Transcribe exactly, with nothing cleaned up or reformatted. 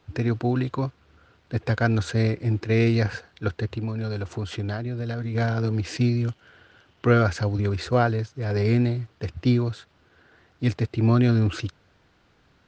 Ministerio Público, destacándose entre ellas los testimonios de los funcionarios de la Brigada de Homicidio, pruebas audiovisuales de A D N, testigos y el testimonio de un